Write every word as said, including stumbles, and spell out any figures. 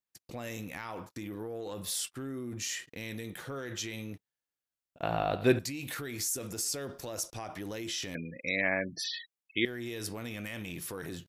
playing out the role of Scrooge and encouraging uh, the decrease of the surplus population. And here he is winning an Emmy for his